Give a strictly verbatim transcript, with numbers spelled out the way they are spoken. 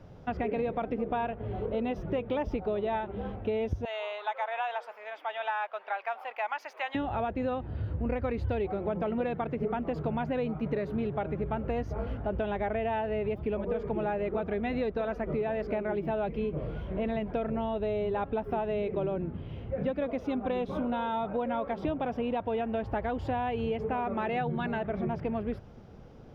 que han querido participar en este clásico ya que es eh, la carrera de la Asociación Española contra el Cáncer, que además este año ha batido un récord histórico en cuanto al número de participantes, con más de veintitrés mil participantes tanto en la carrera de diez kilómetros como la de cuatro y medio, y todas las actividades que han realizado aquí en el entorno de la Plaza de Colón. Yo creo que siempre es una buena ocasión para seguir apoyando esta causa y esta marea humana de personas que hemos visto